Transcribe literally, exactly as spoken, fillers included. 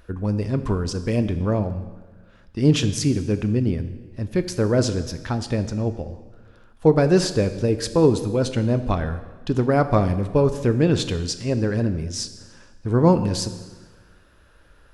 when the emperors abandoned Rome, the ancient seat of their dominion, and fixed their residence at Constantinople, for by this step they exposed the Western Empire to the rapine of both their ministers and their enemies. The remoteness